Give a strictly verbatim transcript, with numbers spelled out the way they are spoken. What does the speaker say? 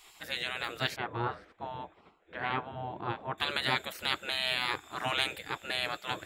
किसी जिन्होंने हमजा शहबाज को जो है वो होटल में जाके उसने अपने रोलिंग अपने मतलब